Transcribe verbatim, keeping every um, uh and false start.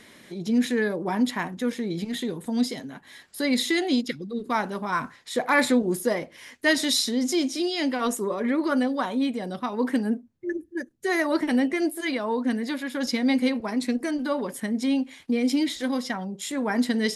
已经是晚产，就是已经是有风险的。所以生理角度化的话是二十五岁，但是实际经验告诉我，如果能晚一点的话，我可能更自，对，我可能更自由，我可能就是说前面可以完成更多我曾经年轻时候想去完成的。